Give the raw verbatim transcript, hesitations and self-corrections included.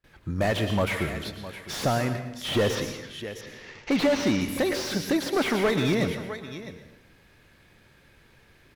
Magic Mushrooms. Signed, Jesse. Hey Jesse, thanks, thanks so much for writing in.